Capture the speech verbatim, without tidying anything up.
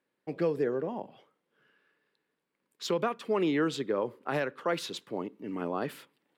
don't go there at all. So about twenty years ago, I had a crisis point in my life.